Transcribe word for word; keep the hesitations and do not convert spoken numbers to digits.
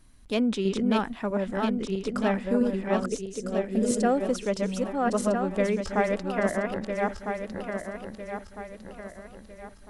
Genji did not, however, Genji declare who he was. In the style of his retinue, he will have a very private character.